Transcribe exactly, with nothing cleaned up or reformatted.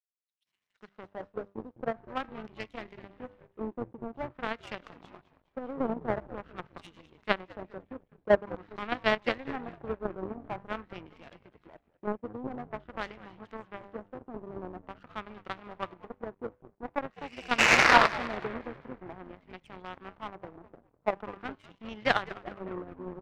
Professorlar yenicə kəndindəki doqquzuncu istirahət şərtləri. Sarıların tarix yoxlaşması Cənub Şəhəri, Qədim Rusxana və Cəlil Məmmədquluzadənin Xatram Zeyni ziyarət ediblər. Mənsubliyin əməkdaşı Valih Mahmudov və Siyasət Kəndinin əməkdaşı xanım İbrahimova bildiriblər ki, Muxtar Respublikamızın tarixi, mədəni və turizm əhəmiyyətli məkanlarının tanıdılması, xalqımızın milli adət ənənələrinin